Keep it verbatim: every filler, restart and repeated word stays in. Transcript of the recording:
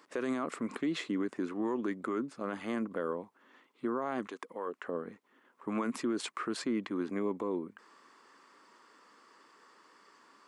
Setting out from Clichy with his worldly goods on a hand-barrow, he arrived at the oratory, from whence he was to proceed to his new abode.